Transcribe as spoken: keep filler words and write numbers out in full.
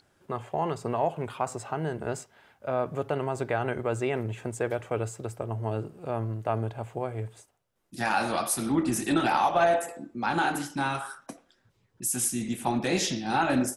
nach vorne ist und auch ein krasses Handeln ist, äh, wird dann immer so gerne übersehen. Und ich finde es sehr wertvoll, dass du das dann nochmal ähm, damit hervorhebst. Ja, also absolut. Diese innere Arbeit, meiner Ansicht nach, ist das die, die Foundation. Ja? Wenn, es,